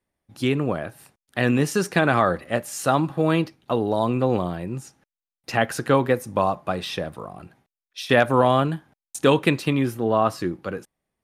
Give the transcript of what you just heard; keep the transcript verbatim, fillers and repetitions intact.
begin with, and this is kind of hard, at some point along the lines, Texaco gets bought by Chevron. Chevron still continues the lawsuit, but it